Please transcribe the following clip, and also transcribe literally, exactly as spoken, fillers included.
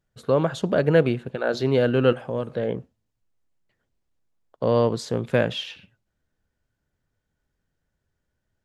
اصل هو محسوب اجنبي، فكانوا عايزين يقللوا الحوار ده يعني. اه بس مينفعش.